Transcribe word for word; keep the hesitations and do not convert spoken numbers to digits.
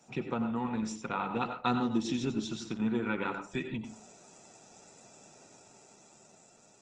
che Pannone in strada hanno deciso di sostenere i ragazzi in